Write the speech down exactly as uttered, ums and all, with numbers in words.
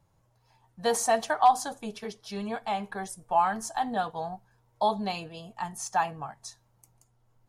The center also features junior anchors Barnes and Noble, Old Navy, and Stein Mart.